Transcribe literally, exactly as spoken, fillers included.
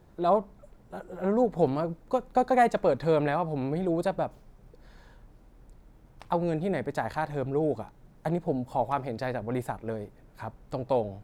แล้วลูกผมก็ก็ใกล้จะเปิดเทอมแล้วผมไม่รู้จะแบบเอาเงินที่ไหนไปจ่ายค่าเทอมลูกอ่ะอันนี้ผมขอความเห็นใจจากบริษัทเลยครับตรงๆ